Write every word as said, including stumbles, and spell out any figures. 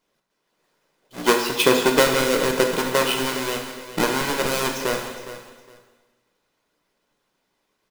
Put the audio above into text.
Я сейчас удалю это предложение. Мне не нравится.